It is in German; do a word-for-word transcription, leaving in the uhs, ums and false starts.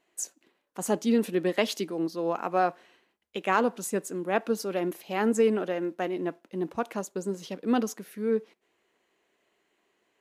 was hat die denn für eine Berechtigung so? Aber egal, ob das jetzt im Rap ist oder im Fernsehen oder im, bei, in, der, in dem Podcast-Business, ich habe immer das Gefühl,